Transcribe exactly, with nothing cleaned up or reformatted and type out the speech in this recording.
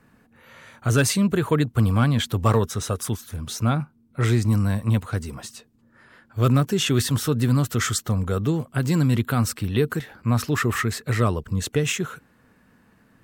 А засим приходит понимание, что бороться с отсутствием сна — жизненная необходимость. В тысяча восемьсот девяносто шестом году один американский лекарь, наслушавшись жалоб неспящих,